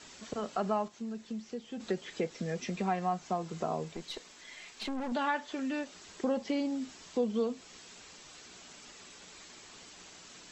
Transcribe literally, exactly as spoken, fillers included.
adı altında kimse süt de tüketmiyor. Çünkü hayvansal gıda olduğu için. Şimdi burada her türlü protein tozu,